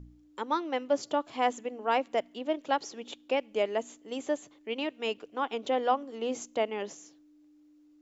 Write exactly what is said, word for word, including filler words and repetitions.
Among members, talk has been rife that even clubs which get their leases renewed may not enjoy long lease tenures.